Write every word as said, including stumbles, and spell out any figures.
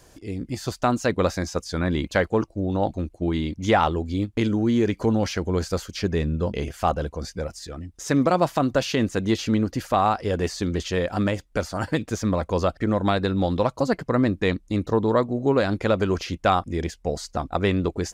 E in sostanza è quella sensazione lì, c'hai qualcuno con cui dialoghi e lui riconosce quello che sta succedendo e fa delle considerazioni. Sembrava fantascienza dieci minuti fa e adesso invece a me personalmente sembra la cosa più normale del mondo. La cosa che probabilmente introdurrà Google è anche la velocità di risposta, avendo questa